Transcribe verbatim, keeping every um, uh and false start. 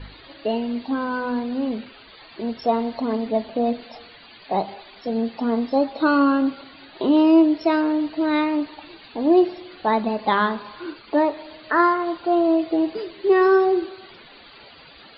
then and sometimes a fish, but sometimes a ton, and sometimes a wish for the dog, but I didn't know.